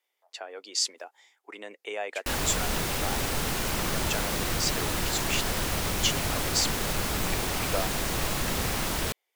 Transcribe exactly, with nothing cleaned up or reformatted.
자, 여기 있습니다. 우리는 에이아이가 단순한 도구가 아니라 연장을 새로운 기술 시대를 진입하고 있습니다. 그리고 우리가